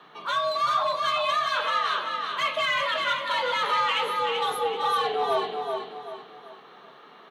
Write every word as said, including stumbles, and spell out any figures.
اللهم ياها أكان حقا لها عز وسلطان.